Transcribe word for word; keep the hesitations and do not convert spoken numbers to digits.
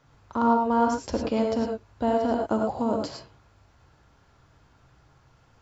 I must get a better quote.